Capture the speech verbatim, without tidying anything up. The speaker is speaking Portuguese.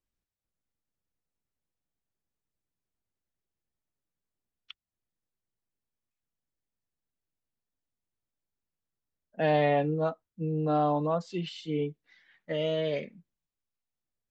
É, n- não, não assisti. É,